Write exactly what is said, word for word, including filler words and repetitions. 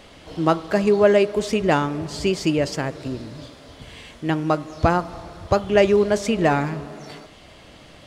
Magkahiwalay ko silang sisiyasatin. Nang magpaglayo na sila,